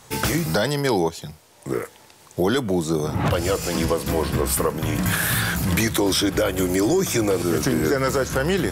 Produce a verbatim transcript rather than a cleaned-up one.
Даня Милохин. Да. Оля Бузова. Понятно, невозможно сравнить Битлз и Даню Милохина. Это нельзя назвать фамилией?